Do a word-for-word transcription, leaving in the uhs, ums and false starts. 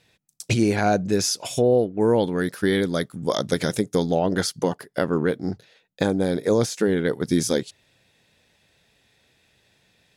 he had this whole world where he created like, like I think the longest book ever written, and then illustrated it with these like